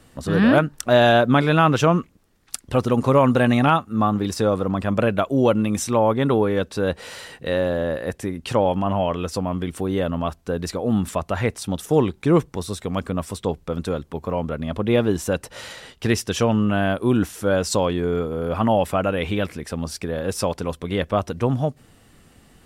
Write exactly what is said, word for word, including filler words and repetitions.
och så vidare. Mm. Eh, Magdalena Andersson pratade om koranbränningarna. Man vill se över om man kan bredda ordningslagen då i ett, eh, ett krav man har eller som man vill få igenom att det ska omfatta hets mot folkgrupp och så ska man kunna få stopp eventuellt på koranbränningar på det viset. Kristersson eh, Ulf eh, sa ju, han avfärdade det helt liksom och skrev, sa till oss på G P att de har